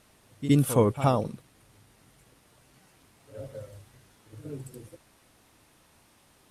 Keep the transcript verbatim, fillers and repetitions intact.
in for a pound.